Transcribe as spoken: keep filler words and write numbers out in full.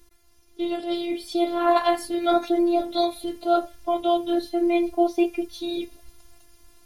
Il réussira à se maintenir dans ce top pendant deux semaines consécutives.